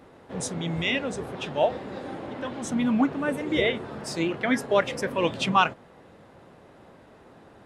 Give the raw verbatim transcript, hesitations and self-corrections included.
consumir menos o futebol e estão consumindo muito mais N B A. Sim. Porque é um esporte que você falou que te marca.